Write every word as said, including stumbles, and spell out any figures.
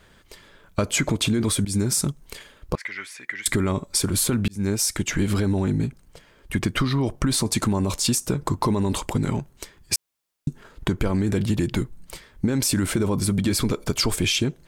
As-tu continué dans ce business ? Parce que je sais que jusque-là, c'est le seul business que tu aies vraiment aimé. Tu t'es toujours plus senti comme un artiste que comme un entrepreneur. Et ça te permet d'allier les deux. Même si le fait d'avoir des obligations t'a toujours fait chier,